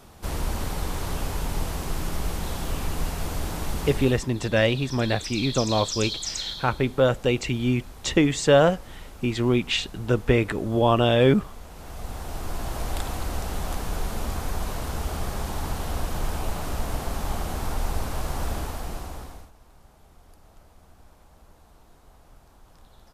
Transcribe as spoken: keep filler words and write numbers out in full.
If you're listening today, he's my nephew. He was on last week. Happy birthday to you too, sir. He's reached the big one oh.